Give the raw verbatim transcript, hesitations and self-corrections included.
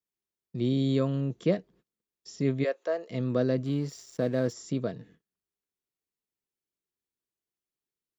Lee Yong Kiat, Sylvia Tan and Balaji Sadasivan.